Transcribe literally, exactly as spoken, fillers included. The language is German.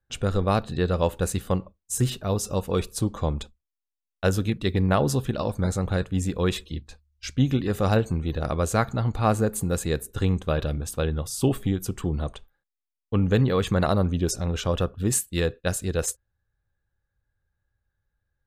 Sperre wartet ihr darauf, dass sie von sich aus auf euch zukommt. Also gebt ihr genauso viel Aufmerksamkeit, wie sie euch gibt. Spiegelt ihr Verhalten wieder, aber sagt nach ein paar Sätzen, dass ihr jetzt dringend weiter müsst, weil ihr noch so viel zu tun habt. Und wenn ihr euch meine anderen Videos angeschaut habt, wisst ihr, dass ihr das